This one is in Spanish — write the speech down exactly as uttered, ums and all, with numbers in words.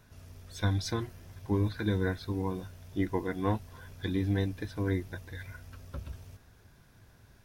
Samson pudo celebrar su boda y gobernó felizmente sobre Inglaterra.